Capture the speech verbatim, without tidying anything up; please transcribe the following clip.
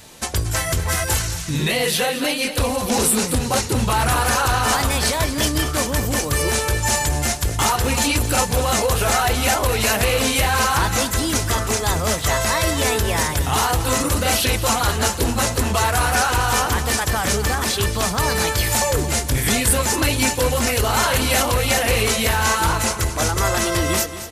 Ne žalmeni toho vozu, tumba tumbarara. А не жаль мені того возу. Аби дівка була гожа, ай-я-ой-я, гей-я. Аби дівка була гожа, ай-яй-яй. А то руда ще й погана, тумба tumbarara. А то така руда ще й погана, тьфу. Візок мені поломила, ай-я-ой-я, гей-я. Поламала мені візок.